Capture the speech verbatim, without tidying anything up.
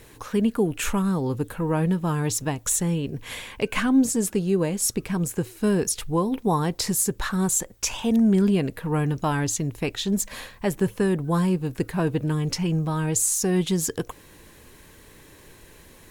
clinical trial of a coronavirus vaccine. It comes as the U S becomes the first worldwide to surpass ten million coronavirus infections as the third wave of the COVID nineteen virus surges across